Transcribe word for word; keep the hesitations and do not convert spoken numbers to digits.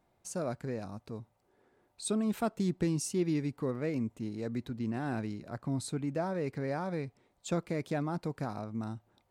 sarà creato. Sono infatti i pensieri ricorrenti e abitudinari a consolidare e creare ciò che è chiamato karma,